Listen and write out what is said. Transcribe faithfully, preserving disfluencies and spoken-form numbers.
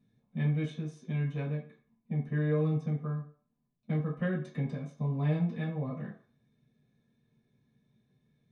ambitious, energetic, imperial in temper, and prepared to contest on land and water.